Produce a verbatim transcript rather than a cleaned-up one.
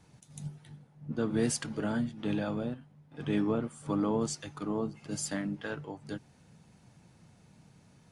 The West Branch Delaware River flows across the center of the town.